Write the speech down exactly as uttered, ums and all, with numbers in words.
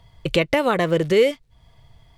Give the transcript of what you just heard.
கெட்ட வாடை வருது.